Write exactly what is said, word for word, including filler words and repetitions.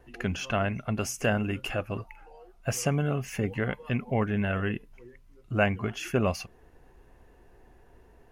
Wittgenstein under Stanley Cavell, a seminal figure in ordinary language philosophy.